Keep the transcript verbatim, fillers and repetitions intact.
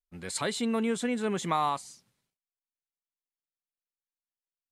で最新のニュースにズームします。